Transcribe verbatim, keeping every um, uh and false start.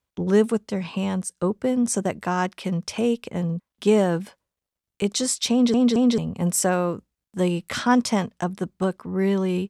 live with their hands open so that God can take and give, it just changes, changing. And so the content of the book really